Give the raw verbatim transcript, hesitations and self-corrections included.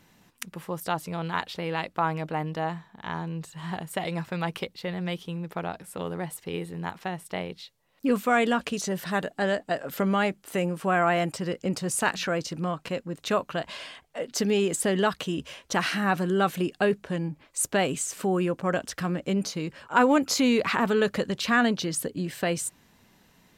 before starting on actually like buying a blender and uh, setting up in my kitchen and making the products or the recipes in that first stage. You're very lucky to have had, a, a, from my thing of where I entered into a saturated market with chocolate, to me it's so lucky to have a lovely open space for your product to come into. I want to have a look at the challenges that you faced.